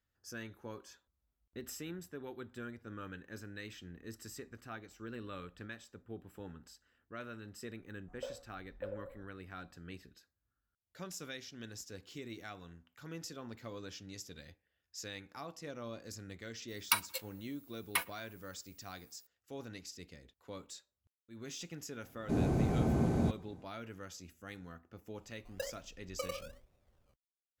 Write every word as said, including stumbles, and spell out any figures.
saying, quote, "It seems that what we're doing at the moment as a nation is to set the targets really low to match the poor performance, rather than setting an ambitious target and working really hard to meet it." Conservation Minister Kiri Allen commented on the coalition yesterday, saying Aotearoa is in negotiations for new global biodiversity targets for the next decade. Quote, "We wish to consider further the overall global biodiversity framework before taking such a decision."